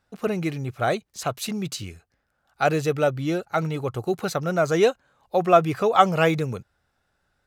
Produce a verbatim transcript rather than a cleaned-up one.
फोरोंगिरिनिफ्राय साबसिन मिथियो आरो जेब्ला बियो आंनि गथ'खौ फोसाबनो नाजायो, अब्ला बिखौ आं रायदोंमोन।